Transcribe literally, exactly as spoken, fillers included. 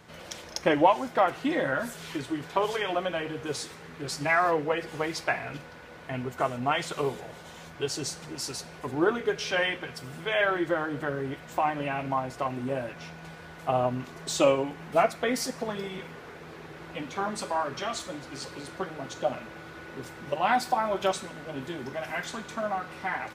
Okay, what we've got here is we've totally eliminated this, this narrow waist, waistband, and we've got a nice oval. This is, this is a really good shape. It's very, very, very finely atomized on the edge. Um, so that's basically, in terms of our adjustments, is, is pretty much done. The last final adjustment we're going to do, we're going to actually turn our cap